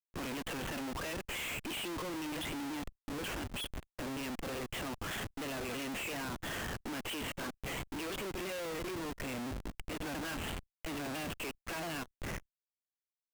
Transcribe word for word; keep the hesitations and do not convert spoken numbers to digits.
por el hecho de ser mujer, y cinco niños y niñas huérfanos, también por el hecho de la violencia machista. Yo siempre digo que es verdad, es verdad que cada